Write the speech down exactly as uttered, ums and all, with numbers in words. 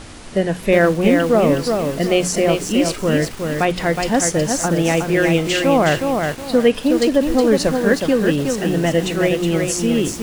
Then a fair wind rose, and they sailed eastward by Tartessus on the Iberian shore, till they came to the Pillars of Hercules and the Mediterranean Sea.